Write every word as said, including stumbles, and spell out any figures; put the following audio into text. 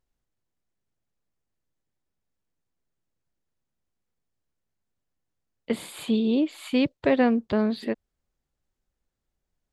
Sí, sí, pero entonces,